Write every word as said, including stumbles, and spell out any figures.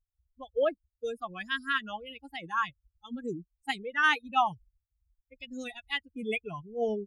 บอกโอ๊ยเกินสองร้อยห้าสิบห้าน้องยังไงก็ใส่ได้เอามาถึงใส่ไม่ได้อีดอกเป็นกระเทยแอปแอดจะกินเล็กหรองง